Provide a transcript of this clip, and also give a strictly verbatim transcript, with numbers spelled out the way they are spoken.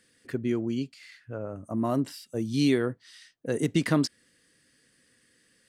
It could be a week, uh, a month, a year. Uh, it becomes